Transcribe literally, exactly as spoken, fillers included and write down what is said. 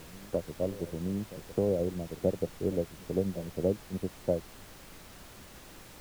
tasub alguse niiskus sooja ilmaga kärbeste ülesuste lendamise vältimiseks,